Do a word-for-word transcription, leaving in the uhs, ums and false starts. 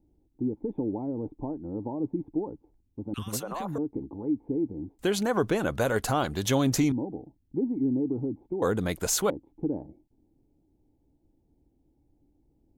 the official wireless partner of Odyssey Sports. With an awesome offer and great savings. There's never been a better time to join T-Mobile. Visit your neighborhood store to make the switch today.